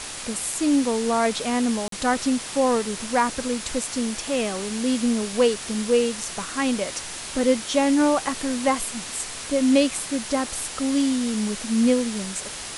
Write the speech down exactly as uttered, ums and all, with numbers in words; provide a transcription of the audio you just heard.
The single large animal darting forward with rapidly twisting tail and leaving a wake and waves behind it, but a general effervescence that makes the depths gleam with millions of